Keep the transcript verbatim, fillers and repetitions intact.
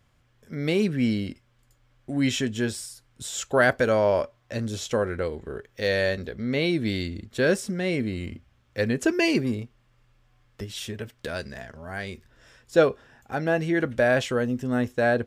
maybe we should just scrap it all and just start it over. And maybe, just maybe, and it's a maybe, they should have done that, right? So I'm not here to bash or anything like that,